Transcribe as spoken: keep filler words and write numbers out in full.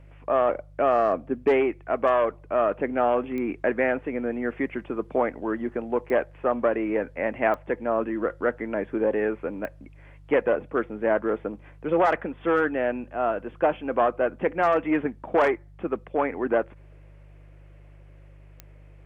uh, uh, debate about uh, technology advancing in the near future to the point where you can look at somebody and, and have technology re- recognize who that is and get that person's address. And there's a lot of concern and uh, discussion about that. The technology isn't quite to the point where that's